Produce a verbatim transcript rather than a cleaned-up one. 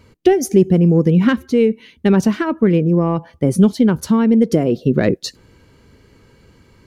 Don't sleep any more than you have to. No matter how brilliant you are, there's not enough time in the day, he wrote.